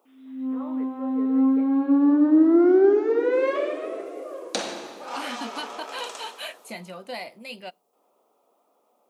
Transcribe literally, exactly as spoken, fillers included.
然后每次都觉得捡捡球，对那个。